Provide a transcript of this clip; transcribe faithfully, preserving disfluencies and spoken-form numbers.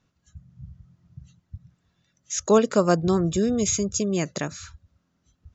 сколько в одном дюйме сантиметров